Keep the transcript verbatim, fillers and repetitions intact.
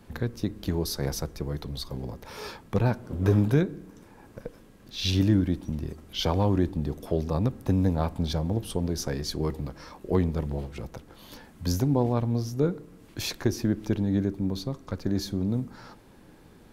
тек геосаясат деп айтуымызға болады. Бірақ дінді желеу ретінде, жалау ретінде қолданып, діннің атын жамылып, сондай саяси ойындар болып жатыр. Біздің балаларымызды ішкі себептеріне келетін болсақ, қателесуінің